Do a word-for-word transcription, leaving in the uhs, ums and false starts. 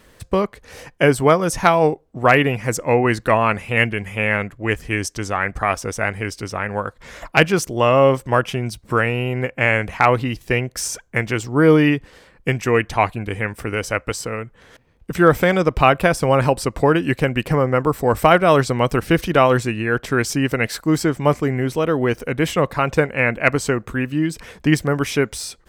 book, as well as how writing has always gone hand in hand with his design process and his design work. I just love Marcin's brain and how he thinks, and just really enjoyed talking to him for this episode. If you're a fan of the podcast and want to help support it, you can become a member for five dollars a month or fifty dollars a year to receive an exclusive monthly newsletter with additional content and episode previews. These memberships